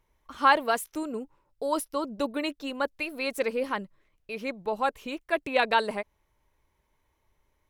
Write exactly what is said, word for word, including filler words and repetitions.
ਹਰ ਵਸਤੂ ਨੂੰ ਉਸ ਤੋਂ ਦੁੱਗਣੀ ਕੀਮਤ 'ਤੇ ਵੇਚ ਰਹੇ ਹਨ। ਇਹ ਬਹੁਤ ਹੀ ਘਟੀਆ ਗੱਲ ਹੈ।